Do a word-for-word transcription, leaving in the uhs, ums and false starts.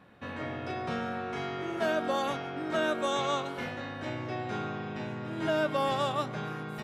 Never, never, never